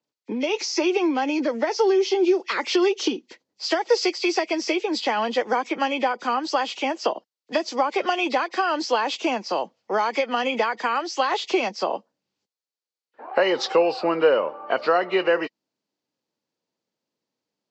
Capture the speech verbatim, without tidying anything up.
Make saving money the resolution you actually keep. Start the sixty second savings challenge at rocketmoney.com slash cancel. That's rocketmoney.com slash cancel. rocketmoney.com slash cancel. Hey, it's Cole Swindell. After I give every